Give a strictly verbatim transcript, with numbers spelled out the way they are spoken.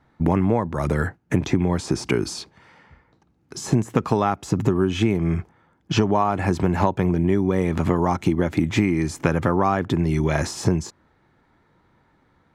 one more brother, and two more sisters. Since the collapse of the regime, Jawad has been helping the new wave of Iraqi refugees that have arrived in the U S since